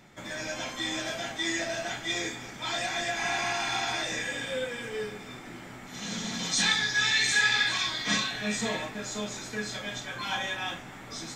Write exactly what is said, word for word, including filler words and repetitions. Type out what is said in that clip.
Atenção, atenção, assistência médica na arena.